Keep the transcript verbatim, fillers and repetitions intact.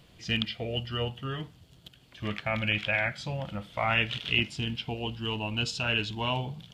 inch hole drilled through to accommodate the axle, and a five eighths inch hole drilled on this side as well